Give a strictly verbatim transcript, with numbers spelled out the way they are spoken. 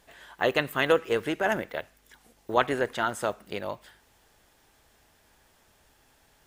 I can find out every parameter. What is the chance of, you know,